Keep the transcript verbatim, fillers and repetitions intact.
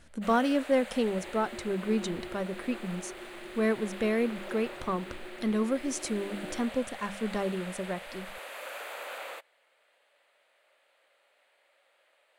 The body of their king was brought to Agrigent by the Cretans, where it was buried with great pomp, and over his tomb a temple to Aphrodite was erected.